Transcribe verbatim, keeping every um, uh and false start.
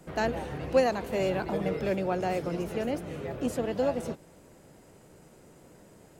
puedan acceder a un empleo en igualdad de condiciones y sobre todo que se